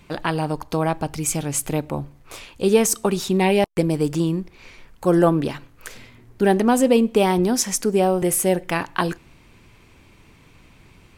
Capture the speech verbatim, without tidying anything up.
a la doctora Patricia Restrepo. Ella es originaria de Medellín, Colombia. Durante más de veinte años ha estudiado de cerca al